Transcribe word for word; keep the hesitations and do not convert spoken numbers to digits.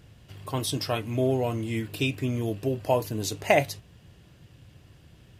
concentrate more on you keeping your ball python as a pet